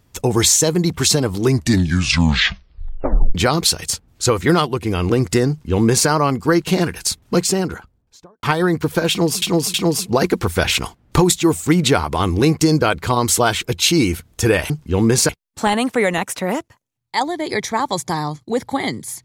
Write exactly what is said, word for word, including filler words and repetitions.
over seventy percent of LinkedIn users job sites. So if you're not looking on LinkedIn, you'll miss out on great candidates like Sandra. Hiring professionals like a professional. Post your free job on linkedin dot com slash achieve today. You'll miss out. Planning for your next trip? Elevate your travel style with Quince.